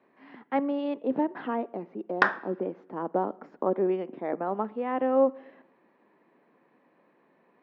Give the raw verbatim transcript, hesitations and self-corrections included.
I mean, if I'm high S E S, I'll be at Starbucks ordering a caramel macchiato.